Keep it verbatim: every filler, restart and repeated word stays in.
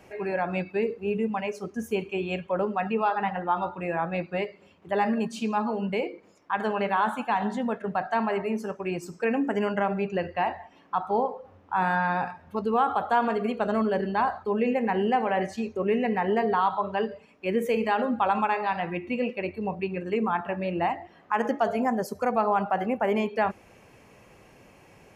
கூடிய ஒரு அமைப்பு, வீடு மனை சொத்து சேர்க்கை ஏற்படும், வண்டி வாகனங்கள் வாங்கக்கூடிய ஒரு அமைப்பு இதெல்லாமே நிச்சயமாக உண்டு. அடுத்து உங்களுடைய ராசிக்கு அஞ்சு மற்றும் பத்தாம் அதிபதினு சொல்லக்கூடிய சுக்கிரனும் பதினொன்றாம் வீட்டில் இருக்கார். அப்போது பொதுவாக பத்தாம் அதிபதி பதினொன்றில் இருந்தால் தொழிலில் நல்ல வளர்ச்சி, தொழிலில் நல்ல லாபங்கள், எது செய்தாலும் பல மடங்கான வெற்றிகள் கிடைக்கும் அப்படிங்கிறதுலேயும் மாற்றமே இல்லை. அடுத்து பார்த்திங்கன்னா அந்த சுக்கிர பகவான் பார்த்திங்கன்னா பதினெட்டாம்